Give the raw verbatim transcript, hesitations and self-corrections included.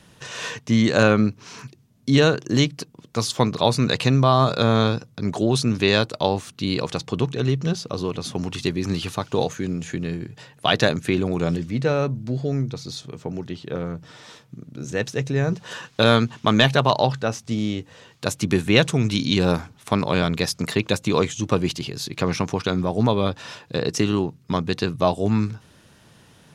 Die, ähm, ihr legt das ist von draußen erkennbar, äh, einen großen Wert auf, die, auf das Produkterlebnis. Also das ist vermutlich der wesentliche Faktor auch für, ein, für eine Weiterempfehlung oder eine Wiederbuchung. Das ist vermutlich äh, selbsterklärend. Ähm, man merkt aber auch, dass die, dass die Bewertung, die ihr von euren Gästen kriegt, dass die euch super wichtig ist. Ich kann mir schon vorstellen, warum, aber äh, erzähl du mal bitte, warum